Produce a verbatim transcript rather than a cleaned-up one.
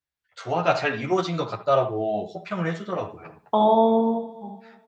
조화가 잘 이루어진 것 같다."라고 호평을 해 주더라고요. 어.